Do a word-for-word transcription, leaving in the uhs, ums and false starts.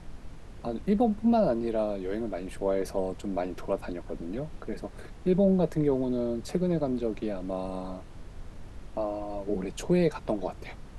아, 일본뿐만 아니라 여행을 많이 좋아해서 좀 많이 돌아다녔거든요. 그래서 일본 같은 경우는 최근에 간 적이 아마 아, 올해 초에 갔던 것 같아요.